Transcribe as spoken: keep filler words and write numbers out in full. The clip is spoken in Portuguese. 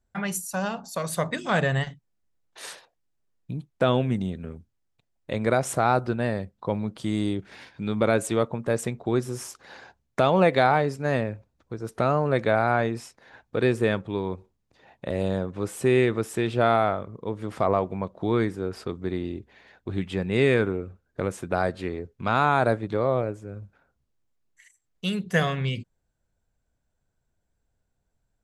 Ah, mas só, só, só piora, né? Então, menino, é engraçado, né? Como que no Brasil acontecem coisas tão legais, né? Coisas tão legais. Por exemplo, é, você, você já ouviu falar alguma coisa sobre o Rio de Janeiro? Aquela cidade maravilhosa. Então, amigo,